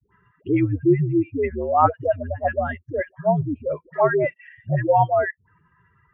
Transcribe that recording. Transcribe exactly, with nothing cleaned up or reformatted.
It was a busy week. There was a lot of stuff in the headlines during the holiday show. Target and Walmart